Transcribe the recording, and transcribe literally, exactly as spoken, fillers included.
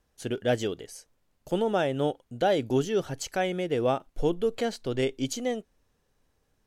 するラジオです。この前のだいごじゅうはちかいめではポッドキャストでいちねん